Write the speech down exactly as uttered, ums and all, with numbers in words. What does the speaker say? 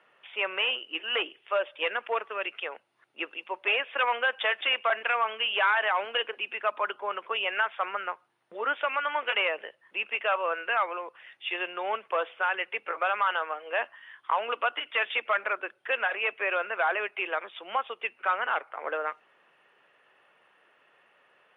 அவசியமே இல்லை. ஃபர்ஸ்ட் என்ன பொறுத்த வரைக்கும் இப்போ பேசுறவங்க சர்ச்சை பண்றவங்க யாரு, அவங்களுக்கு தீபிகா படுகோனுக்கும் என்ன சம்பந்தம்? ஒரு சம்பந்தமும் கிடையாது. தீபிகாவை வந்து அவ்வளோ ஷீஸ் நோன் பர்சனாலிட்டி, பிரபலமானவங்க. அவங்கள பத்தி சர்ச்சை பண்றதுக்கு நிறைய பேர் வந்து வேலை வெட்டி இல்லாம சும்மா சுத்திட்டு இருக்காங்கன்னு அர்த்தம். அவ்வளவுதான்.